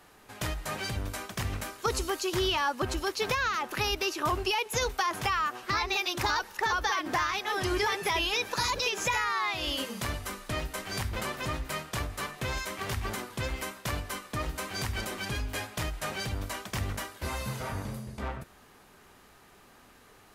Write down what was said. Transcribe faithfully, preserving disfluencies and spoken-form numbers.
Wutsche, Wutsche hier, Wutsche, Wutsche da. Dreh dich rum wie ein Superstar. Hand in den Kopf, Kopf an Bein und du tanzt Frankenstein.